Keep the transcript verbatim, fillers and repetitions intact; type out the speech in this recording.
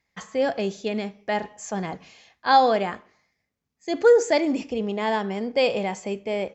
Aseo e higiene personal. Ahora, ¿se puede usar indiscriminadamente el aceite